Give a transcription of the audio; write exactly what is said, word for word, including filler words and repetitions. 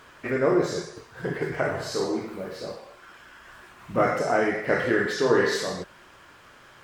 I didn't even notice it because I was so weak myself. But I kept hearing stories from